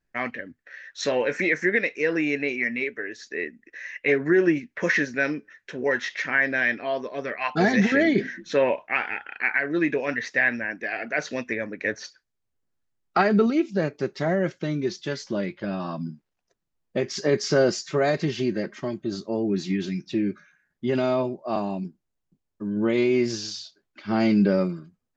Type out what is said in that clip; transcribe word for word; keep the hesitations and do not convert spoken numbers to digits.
around him. So if you if you're gonna alienate your neighbors, it it really pushes them towards China and all the other opposition. I agree. So I I, I really don't understand that. that. That's one thing I'm against. I believe that the tariff thing is just like um, it's it's a strategy that Trump is always using to, you know, um, raise kind of